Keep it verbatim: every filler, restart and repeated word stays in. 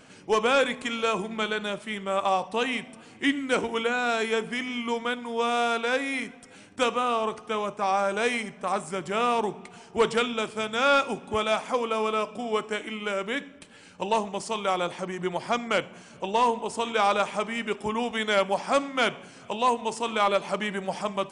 وبارك اللهم لنا فيما أعطيت، إنه لا يذل من واليت، تباركت وتعاليت، عز جارك وجل ثناؤك، ولا حول ولا قوة إلا بك. اللهم صل على الحبيب محمد، اللهم صل على حبيب قلوبنا محمد، اللهم صل على الحبيب محمد